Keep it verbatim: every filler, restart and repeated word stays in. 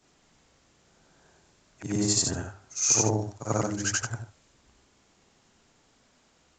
песня шел парнишка